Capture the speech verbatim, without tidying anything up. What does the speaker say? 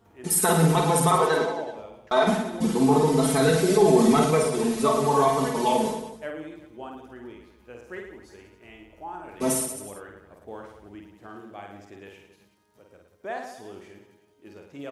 تستخدم المكبس بقى بدل تمام بتقوم برضه مدخلاه فيه والمكبس بتقوم تزقه مره واحده تطلعه بره. بس of course will be determined by these conditions, but the best solution is a T L